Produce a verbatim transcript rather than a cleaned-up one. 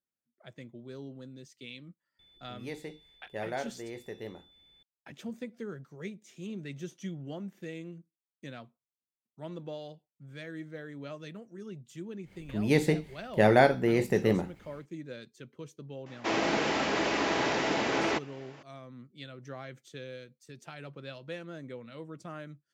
I think will win this game. Um, Hubiese que hablar just, de este tema. I don't think they're a great team. They just do one thing, you know, run the ball very, very well. They don't really do anything else that well. Que hablar de este tema. McCarthy to to push the ball down. Little, um, you know, drive to to tie it up with Alabama and go into overtime.